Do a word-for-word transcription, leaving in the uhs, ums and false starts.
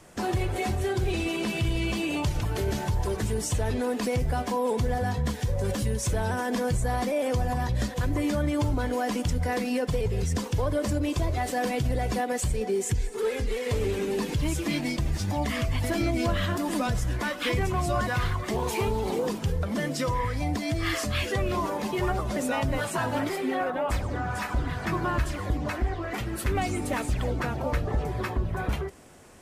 I'm the only woman worthy to carry your babies. Hold on to me tight as I ride you like a Mercedes. I don't know what happened. I don't know what happened. I'm enjoying this. I don't know. You know the man that's having me at all. Come on. Come on.